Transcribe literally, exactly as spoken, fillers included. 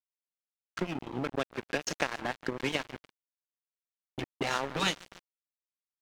พรุ่งนี้มันวันหยุดราชการนะดูหรือยังยาวด้วย